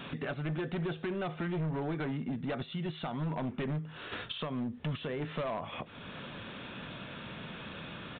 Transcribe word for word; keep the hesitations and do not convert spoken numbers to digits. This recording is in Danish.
Altså, det bliver, det bliver spændende at følge Heroic, og jeg vil sige det samme om dem, som du sagde før.